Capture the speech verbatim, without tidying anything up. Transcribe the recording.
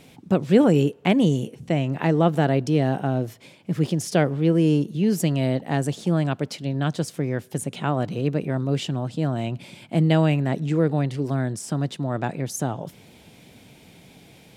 But really, anything, I love that idea of if we can start really using it as a healing opportunity, not just for your physicality, but your emotional healing, and knowing that you are going to learn so much more about yourself.